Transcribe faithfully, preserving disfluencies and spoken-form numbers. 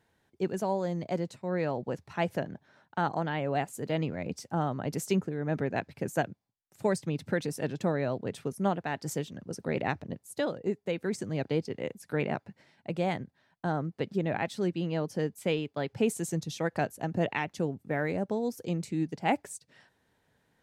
It was all in editorial with Python uh, on iOS at any rate. Um, I distinctly remember that because that forced me to purchase editorial, which was not a bad decision. It was a great app, and it's still, it, they've recently updated it. It's a great app again. Um, but, you know, actually being able to say, like, paste this into shortcuts and put actual variables into the text,